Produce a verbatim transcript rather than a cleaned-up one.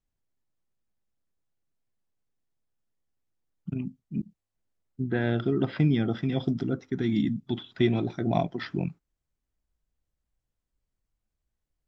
ده غير رافينيا رافينيا واخد دلوقتي كده يجي بطولتين ولا حاجة مع برشلونة.